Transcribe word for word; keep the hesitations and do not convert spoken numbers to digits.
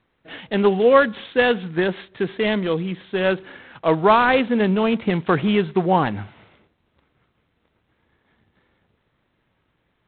And the Lord says this to Samuel. He says, arise and anoint him, for he is the one.